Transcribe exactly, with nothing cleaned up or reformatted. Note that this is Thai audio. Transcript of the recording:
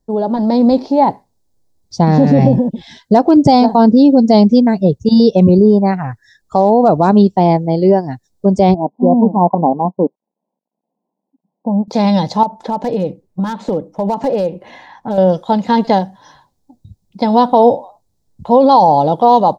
ดูแล้วมันไม่ไม่เครียด ใช่แล้วคุณแจงตอนที่คุณแจงที่นางเอกที่เอมิลี่เนี่ยค่ะเขาแบบว่ามีแฟนในเรื่องอ่ะคุณแจงแอบอืเชียร์ผู้ชายมคนไหนมากสุดคุณแจงอ่ะชอบชอบพระเอกมากสุดเพราะว่าพระเอกเออค่อนข้างจะแจงว่าเขาเขาหล่อแล้วก็แบบ